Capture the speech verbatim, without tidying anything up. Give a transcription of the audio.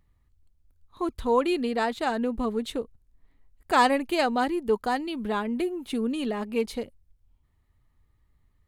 હું થોડી નિરાશા અનુભવું છું કારણ કે અમારી દુકાનની બ્રાન્ડિંગ જૂની લાગે છે.